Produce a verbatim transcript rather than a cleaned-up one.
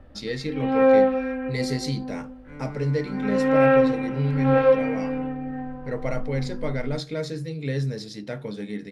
así decirlo, porque necesita aprender inglés para conseguir un mejor trabajo, pero para poderse pagar las clases de inglés necesita conseguir